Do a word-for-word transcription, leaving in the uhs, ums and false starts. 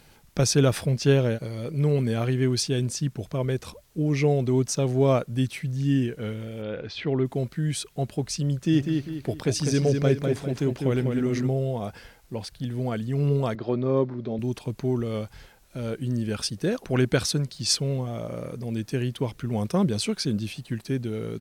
passer la frontière. Et, euh, nous, on est arrivé aussi à Annecy pour permettre aux gens de Haute-Savoie d'étudier euh, sur le campus en proximité pour précisément, pour précisément pas être confrontés au problème du logement à, lorsqu'ils vont à Lyon, à Grenoble ou dans d'autres pôles euh, universitaires. Pour les personnes qui sont euh, dans des territoires plus lointains, bien sûr que c'est une difficulté de